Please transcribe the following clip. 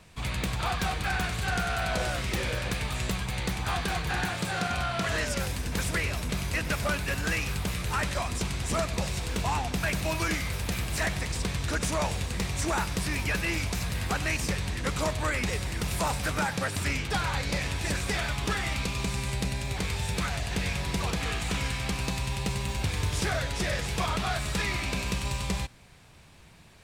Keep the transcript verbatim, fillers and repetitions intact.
Religion is real, independently. Icons, symbols, all make-believe. Tactics, control, trap to your knees. A nation incorporated, false democracy. Scientists and priests, spreading the disease. Churches, pharmacies.